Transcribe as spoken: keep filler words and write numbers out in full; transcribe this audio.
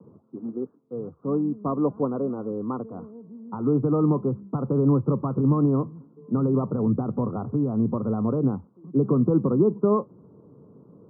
Eh, soy Pablo Juanarena, de Marca. A Luis del Olmo, que es parte de nuestro patrimonio, no le iba a preguntar por García ni por De la Morena. Le conté el proyecto